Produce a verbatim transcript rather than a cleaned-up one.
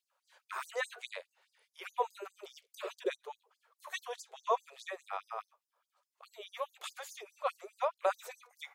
만약에 이런 만남이 있다 하더라도 그게 도대체 뭐가 문제냐? 아니 이런 거 받을 수 있는 거 아닌가? 라는 생각이 지금